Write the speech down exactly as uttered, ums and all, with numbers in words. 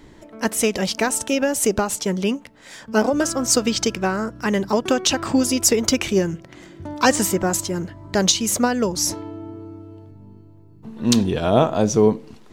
Erzählt euch Gastgeber Sebastian Link, warum es uns so wichtig war, einen Outdoor-Jacuzzi zu integrieren. Also Sebastian, dann schieß mal los. Ja, also